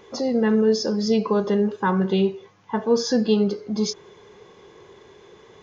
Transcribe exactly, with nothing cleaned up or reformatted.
Two members of the Gordon family have also gained distinction.